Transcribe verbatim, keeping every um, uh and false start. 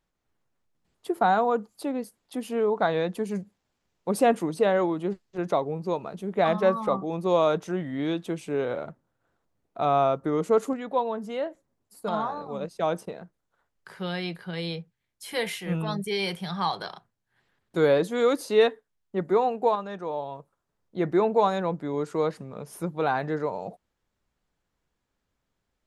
就反正我这个就是我感觉就是我现在主线任务就是找工作嘛，就是感觉在找哦，工作之余，就是呃，比如说出去逛逛街，算我的哦，消遣。可以可以，确实逛嗯，街也挺好的。对，就尤其也不用逛那种，也不用逛那种，比如说什么丝芙兰这种